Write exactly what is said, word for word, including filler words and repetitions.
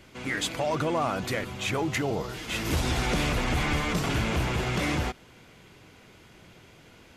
Here's Paul Gallant and Joe George.